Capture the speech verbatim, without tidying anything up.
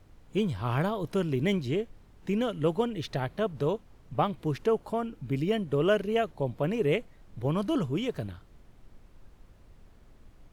ᱤᱧ ᱦᱟᱦᱟᱲᱟ ᱩᱛᱟᱹᱨ ᱞᱤᱱᱟᱹᱧ ᱡᱮ ᱛᱤᱱᱟᱹᱜ ᱞᱚᱜᱚᱱ ᱥᱴᱟᱨᱴᱟᱯ ᱫᱚ ᱵᱟᱝ ᱯᱩᱥᱴᱟᱹᱣ ᱠᱷᱚᱱ ᱵᱤᱞᱤᱭᱚᱱ ᱰᱚᱞᱟᱨ ᱨᱮᱭᱟᱜ ᱠᱳᱢᱯᱟᱱᱤ ᱨᱮ ᱵᱚᱱᱚᱫᱚᱞ ᱦᱩᱭ ᱟᱠᱟᱱᱟ ᱾